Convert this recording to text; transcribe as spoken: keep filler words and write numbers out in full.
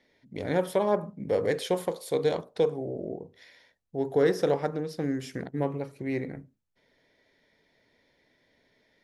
يعني أنا بصراحة ب- بقيت أشوفها اقتصادية أكتر و... وكويسة لو حد مثلا مش معاه مبلغ كبير يعني.